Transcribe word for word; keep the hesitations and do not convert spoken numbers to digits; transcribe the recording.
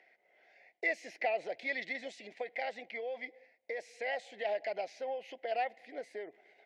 Esses casos aqui, eles dizem o seguinte, foi caso em que houve excesso de arrecadação ou superávit financeiro.